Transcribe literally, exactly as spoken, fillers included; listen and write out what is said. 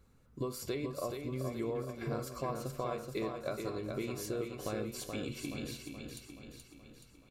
The state of New York has classified it as an invasive plant species.